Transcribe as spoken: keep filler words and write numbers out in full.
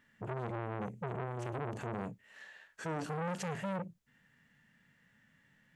ได้สิ่งที่ผมทำเนี่ยคือเขามักจะให้